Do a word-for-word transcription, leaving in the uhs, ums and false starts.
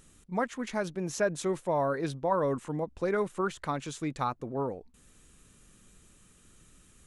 Much which has been said so far is borrowed from what Plato first consciously taught the world.